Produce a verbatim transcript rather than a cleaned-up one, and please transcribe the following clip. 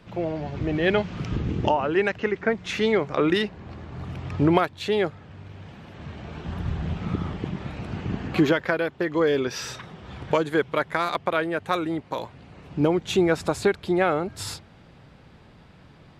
Com o menino, ó, ali naquele cantinho, ali no matinho, que o jacaré pegou eles. Pode ver, pra cá a prainha tá limpa, ó. Não tinha esta cerquinha antes.